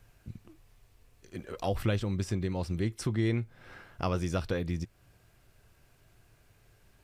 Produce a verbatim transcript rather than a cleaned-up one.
auch vielleicht um ein bisschen dem aus dem Weg zu gehen, aber sie sagte, ey, die